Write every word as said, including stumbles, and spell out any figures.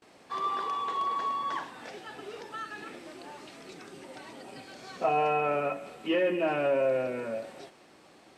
Uh, yen uh,